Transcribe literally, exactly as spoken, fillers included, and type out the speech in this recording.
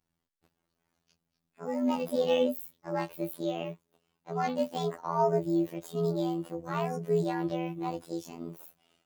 Hello meditators, Alexis here. I wanted to thank all of you for tuning in to Wild Blue Yonder Meditations.